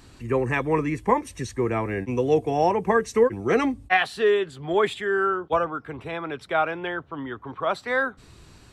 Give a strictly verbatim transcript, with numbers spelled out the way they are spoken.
If you don't have one of these pumps, just go down in the local auto parts store and rent them. Acids, moisture, whatever contaminants got in there from your compressed air,